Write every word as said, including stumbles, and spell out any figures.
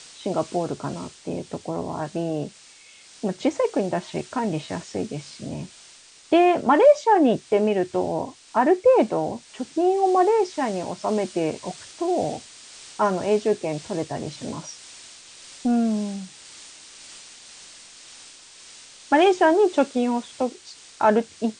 シンガポールかなっていうところはあり、小さい国だし管理しやすいですしね。で、マレーシアに行ってみると、ある程度貯金をマレーシアに収めておくと、あの永住権取れたりします。うん。マレーシアに貯金をしとある一